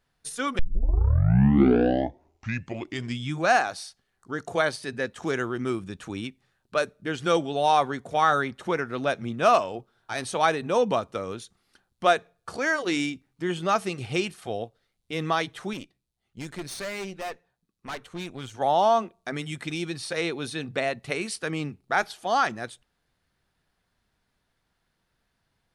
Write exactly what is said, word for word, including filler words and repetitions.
assuming people in the U S requested that Twitter remove the tweet, but there's no law requiring Twitter to let me know, and so I didn't know about those. But clearly, there's nothing hateful in my tweet. You can say that my tweet was wrong. I mean, you could even say it was in bad taste. I mean, that's fine. That's